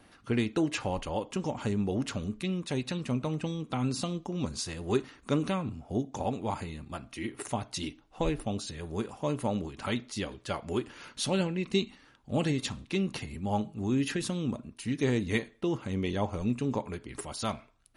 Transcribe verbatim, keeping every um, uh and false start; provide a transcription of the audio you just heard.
佢哋都錯咗，中國係冇從經濟增長當中誕生公民社會，更加唔好講話係民主、法治、開放社會、開放媒體、自由集會。所有呢啲我哋曾經期望會催生民主嘅嘢，都係未有響中國裏邊發生。